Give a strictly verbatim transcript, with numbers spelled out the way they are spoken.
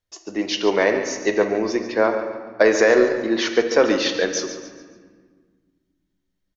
Dad instruments e da musica eis el il specialist en sus.